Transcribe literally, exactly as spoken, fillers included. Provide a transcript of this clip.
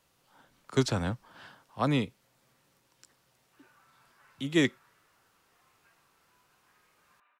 그렇지 않아요? 아니 이게